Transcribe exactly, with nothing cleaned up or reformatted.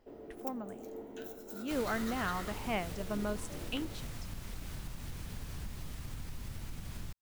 formally. You are now the head of a most ancient